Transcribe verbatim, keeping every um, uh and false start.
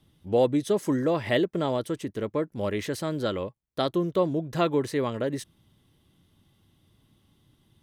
बॉबीचो फुडलो 'हॅल्प' नांवाचो चित्रपट मॉरिशसांत जालो, तातूंत तो मुग्धा गोडसे वांगडा दिस